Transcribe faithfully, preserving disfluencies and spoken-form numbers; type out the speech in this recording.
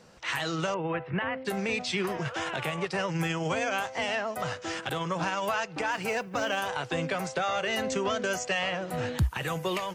Hello, it's nice to meet you. Can you tell me where I am? I don't know how I got here, but I, I think I'm starting to understand. I don't belong